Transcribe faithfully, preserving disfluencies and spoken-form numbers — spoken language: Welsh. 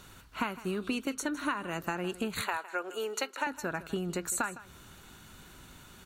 Heddiw bydd y tymheredd ar ei uchaf rhwng un deg pedwar ac un deg saith.